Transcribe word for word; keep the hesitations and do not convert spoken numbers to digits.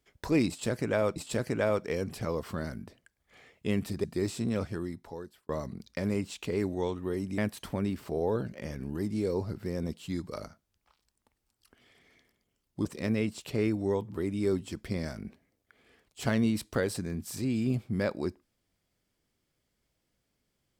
Please check it out, check it out, and tell a friend. In today's edition, you'll hear reports from N H K World Radio France twenty-four and Radio Havana, Cuba. With N H K World Radio Japan, Chinese President Xi met with